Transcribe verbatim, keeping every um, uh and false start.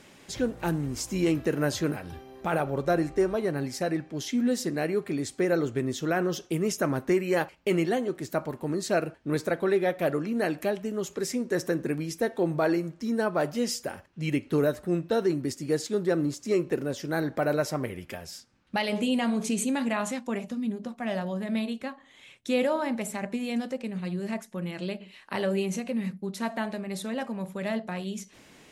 Amnistía Internacional, para abordar el tema y analizar el posible escenario que le espera a los venezolanos en esta materia en el año que está por comenzar. Nuestra colega Carolina Alcalde nos presenta esta entrevista con Valentina Ballesta, directora adjunta de investigación de Amnistía Internacional para las Américas. Valentina, muchísimas gracias por estos minutos para La Voz de América. Quiero empezar pidiéndote que nos ayudes a exponerle a la audiencia que nos escucha tanto en Venezuela como fuera del país